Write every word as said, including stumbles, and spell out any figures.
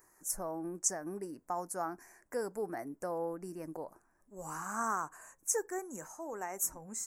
从整理包装各个部门都历练过。哇，这跟你后来从事